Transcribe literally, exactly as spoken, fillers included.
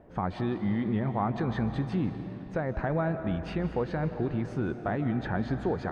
法师于年华正盛之际，在台湾里千佛山菩提寺白云禅师座下，